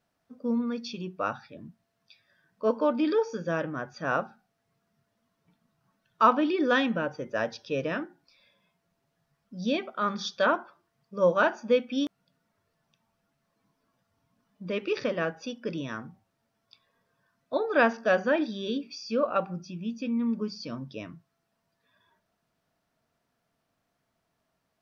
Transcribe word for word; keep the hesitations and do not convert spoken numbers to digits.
Կումնը չիրիպախի։ Կոկորդիլոսը զարմացավ, ավելի լայն բացեց աչքերը և անշտապ լողաց դեպի դեպի խելացի Կրիան. Он рассказал ей все об удивительном гусенке.